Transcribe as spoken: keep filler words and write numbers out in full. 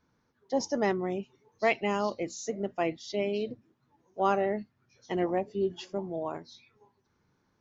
Just a memory. Right now it signified shade, water, and a refuge from war.